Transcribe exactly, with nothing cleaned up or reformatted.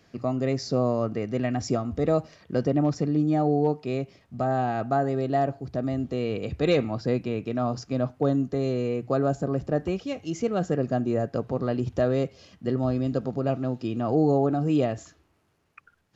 el Congreso de, de la Nación, pero lo tenemos en línea, Hugo, que va, va a develar justamente, esperemos, eh, que, que, nos, que nos cuente cuál va a ser la estrategia y si él va a ser el candidato por la lista B del Movimiento Popular Neuquino. Hugo, buenos días.